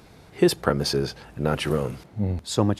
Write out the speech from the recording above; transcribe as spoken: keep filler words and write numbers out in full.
his premises and not your own. Mm. So much